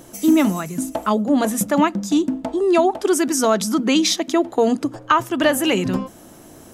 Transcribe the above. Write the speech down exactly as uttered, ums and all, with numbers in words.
e memórias. Algumas estão aqui em outros episódios do Deixa que eu conto Afro-Brasileiro.